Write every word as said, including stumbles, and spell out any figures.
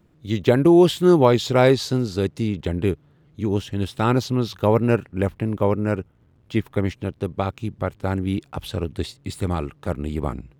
یہِ جھنڈٕ اوس نہٕ وائسرائے سنٛز ذٲتی جھنڈٕ، یہِ اوس ہندوستانَس منٛز governor, lieutenant governor, chief commissioner تہٕ باقی برطانوی افسرو دٔسۍ استعمال کرنہٕ یِوان۔